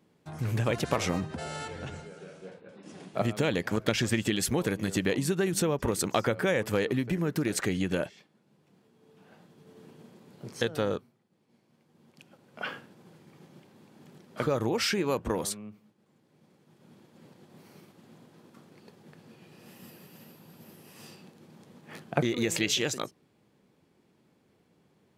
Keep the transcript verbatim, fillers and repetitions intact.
Давайте поржем. Виталик, вот наши зрители смотрят на тебя и задаются вопросом, а какая твоя любимая турецкая еда? Это... Хороший вопрос. И, если честно,